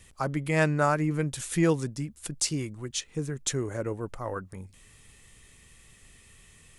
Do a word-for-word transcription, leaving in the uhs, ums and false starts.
I began not even to feel the deep fatigue which hitherto had overpowered me.